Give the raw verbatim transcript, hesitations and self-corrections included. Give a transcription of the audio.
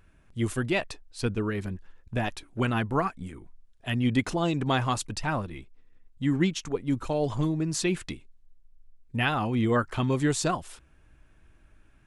"You forget," said the raven, "that when I brought you, and you declined my hospitality, you reached what you call home in safety. Now you are come of yourself."